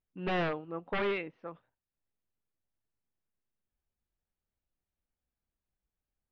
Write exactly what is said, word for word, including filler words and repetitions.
Não, não conheço.